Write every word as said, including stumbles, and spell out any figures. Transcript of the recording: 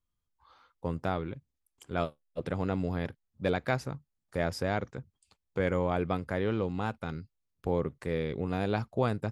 contable. La otra es una mujer de la casa que hace arte, pero al bancario lo matan porque una de las cuentas